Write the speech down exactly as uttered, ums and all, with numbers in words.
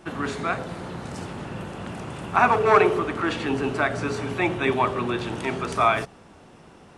Respect. I have a warning for the Christians in Texas who think they want religion emphasized.